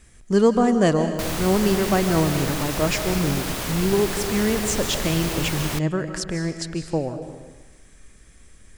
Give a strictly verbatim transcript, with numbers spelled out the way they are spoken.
Little by little, millimeter by millimeter, my brush will move, and you will experience such pain as you have never experienced before.